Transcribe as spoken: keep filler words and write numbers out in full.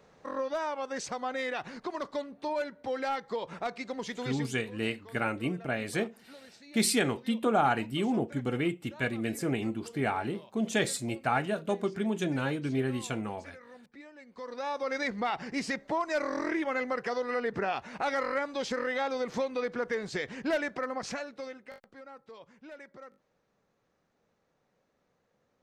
rodava de esa manera, como nos contó el polaco, aquí como si tuviese... Chiuse le grandi imprese, che siano titolari di uno o più brevetti per invenzione industriale concessi in Italia dopo il primo gennaio duemiladiciannove. Encordado Ledesma y se pone arriba en el marcador la Lepra, agarrando ese regalo del fondo de Platense. La Lepra lo más alto del campeonato. La Lepra